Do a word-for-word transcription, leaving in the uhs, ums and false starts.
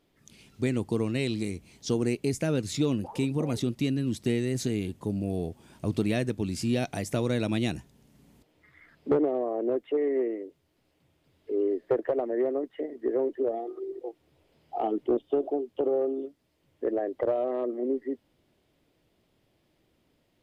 Bueno, coronel, eh, sobre esta versión, ¿qué información tienen ustedes eh, como autoridades de policía a esta hora de la mañana? Bueno, anoche, eh, cerca de la medianoche, llegó un ciudadano al puesto de control de la entrada al municipio